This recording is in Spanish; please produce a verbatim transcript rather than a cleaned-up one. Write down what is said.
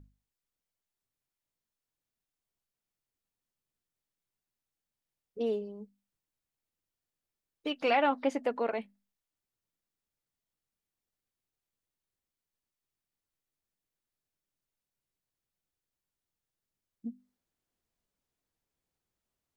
Y sí, claro, ¿qué se te ocurre?